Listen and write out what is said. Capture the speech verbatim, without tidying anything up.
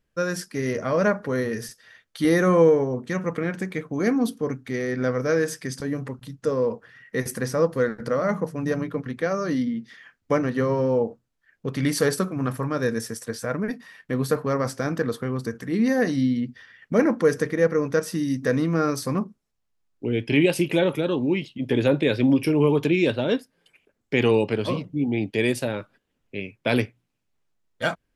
verdad es que ahora pues quiero, quiero proponerte que juguemos porque la verdad es que estoy un poquito estresado por el trabajo, fue un día muy complicado y bueno, yo utilizo esto como una forma de desestresarme. Me gusta jugar bastante los juegos de trivia y bueno, pues te quería preguntar si te animas o no. Eh, trivia, sí, claro, claro. Uy, interesante. Hace mucho no juego trivia, ¿sabes? Pero, pero sí, Oh, sí, me interesa. Eh, dale. ya.